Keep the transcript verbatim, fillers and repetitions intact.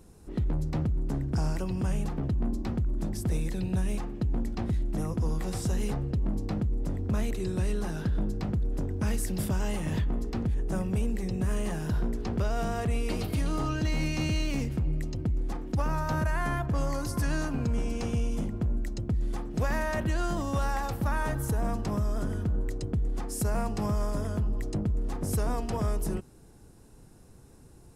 Out of mind, stay the night, no oversight. My Delilah, ice and fire, I'm in denial. But if you leave, what happens to me? Where do I find someone, someone, someone to